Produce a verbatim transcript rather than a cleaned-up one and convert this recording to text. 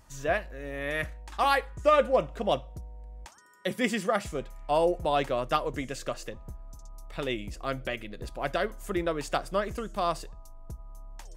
Zen eh. All right, third one. Come on. If this is Rashford, oh my God, that would be disgusting. Please, I'm begging at this, but I don't fully know his stats. ninety-three passing.